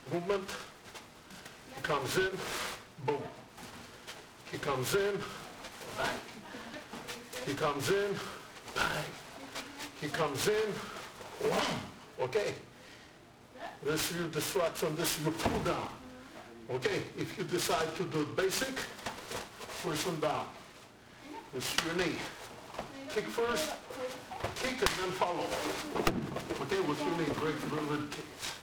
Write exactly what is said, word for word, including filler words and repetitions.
movement. He comes in, boom. He comes in, bang. He comes in, bang. He comes in, wham. Okay? This you distract from this, you pull down. Okay? If you decide to do basic, first one down. This is your knee. Kick first, kick and then follow. Okay, with your knee, break through the rib cage.